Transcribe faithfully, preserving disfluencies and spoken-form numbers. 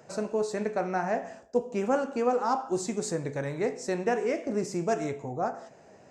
को सेंड करना है तो केवल केवल आप उसी को सेंड करेंगे, सेंडर एक रिसीवर एक होगा।